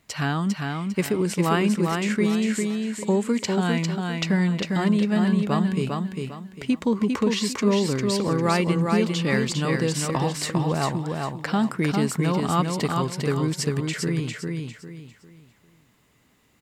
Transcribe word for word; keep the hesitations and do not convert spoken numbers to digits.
town, town, if it was if lined, it was lined with trees, trees over time, time turned, turned uneven, uneven and bumpy. bumpy. People who People push who strollers, strollers or ride in wheelchairs know this all, all too well. well. Concrete, Concrete is no, is obstacle, no obstacle to the roots of a tree.